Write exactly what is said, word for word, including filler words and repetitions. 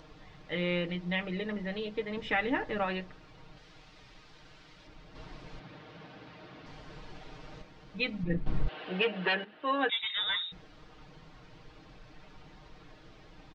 آه نعمل لنا ميزانية كده نمشي عليها، ايه رأيك؟ جدا جدا. هو